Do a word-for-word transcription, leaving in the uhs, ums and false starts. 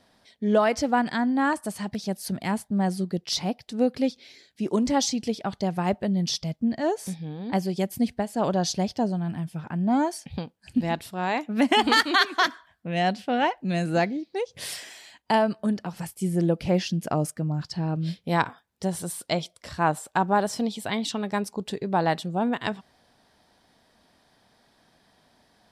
Leute waren anders, das habe ich jetzt zum ersten Mal so gecheckt, wirklich, wie unterschiedlich auch der Vibe in den Städten ist. Mhm. Also jetzt nicht besser oder schlechter, sondern einfach anders. Wertfrei. Wertfrei, mehr sage ich nicht. Ähm, und auch was diese Locations ausgemacht haben. Ja, das ist echt krass. Aber das finde ich ist eigentlich schon eine ganz gute Überleitung. Wollen wir einfach